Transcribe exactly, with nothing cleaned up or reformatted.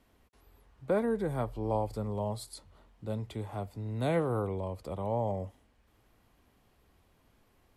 Better to have loved and lost than to have never loved at all.